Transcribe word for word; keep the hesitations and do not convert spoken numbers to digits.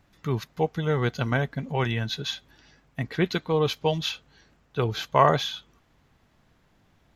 proved popular with American audiences, and critical response, though sparse.